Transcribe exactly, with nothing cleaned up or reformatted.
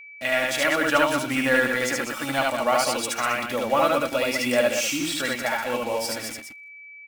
And Chandler Jones would be there to basically clean up when Russell was trying to do one of the plays. He had a shoestring tackle of Wilson.